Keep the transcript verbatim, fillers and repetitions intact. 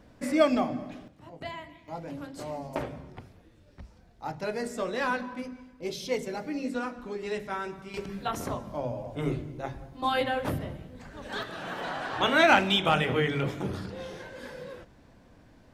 Sì o no? Va bene. Va bene. Oh. Attraversò le Alpi e scese la penisola con gli elefanti. La so. Oh. Mm. Dai. Moira Orfei. Ma non era Annibale quello.